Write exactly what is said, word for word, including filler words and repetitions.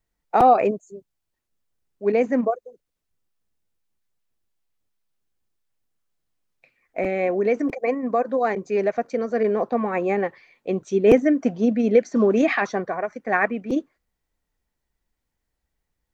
اه انتي. ولازم برضو. آه ولازم كمان برضو انت لفتي نظري لنقطة معينة. انت لازم تجيبي لبس مريح عشان تعرفي تلعبي بيه.